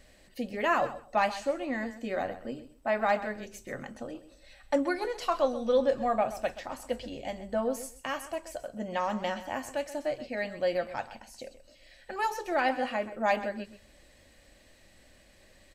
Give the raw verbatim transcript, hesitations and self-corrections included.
figured out by Schrodinger theoretically, by Rydberg experimentally. And we're going to talk a little bit more about spectroscopy and those aspects, the non-math aspects of it, here in later podcasts too. And we also derived the Rydberg